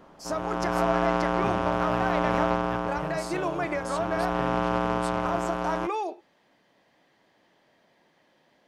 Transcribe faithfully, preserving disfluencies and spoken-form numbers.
สมมุติจากสวรรค์จากลูกบอกเอาได้นะครับตราบใดที่ลูกไม่เดือดร้อนนะเอาสตางค์ลูก